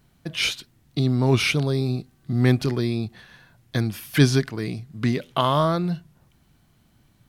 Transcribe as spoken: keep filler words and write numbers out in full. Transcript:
emotionally, mentally, and physically beyond